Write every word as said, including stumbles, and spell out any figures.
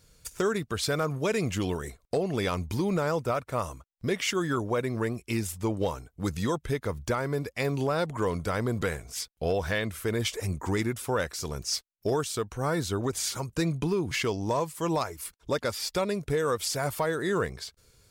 thirty percent on wedding jewelry, only on Blue Nile dot com. Make sure your wedding ring is the one with your pick of diamond and lab-grown diamond bands, all hand-finished and graded for excellence. Or surprise her with something blue she'll love for life, like a stunning pair of sapphire earrings.